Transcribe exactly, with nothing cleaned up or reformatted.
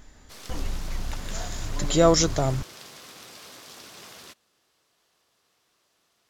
Так я уже там.